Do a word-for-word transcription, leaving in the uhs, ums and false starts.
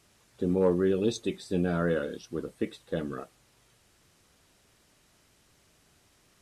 to more realistic scenarios with a fixed camera.